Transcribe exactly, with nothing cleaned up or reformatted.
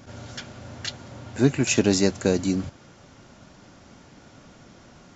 выключи розетка один